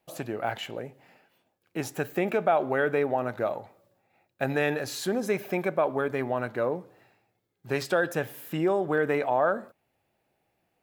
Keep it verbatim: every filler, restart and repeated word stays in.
to do actually is to think about where they want to go. And then as soon as they think about where they want to go, they start to feel where they are